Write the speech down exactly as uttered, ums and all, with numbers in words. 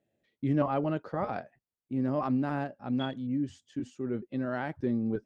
you know, I want to cry. You know, I'm not I'm not used to sort of interacting with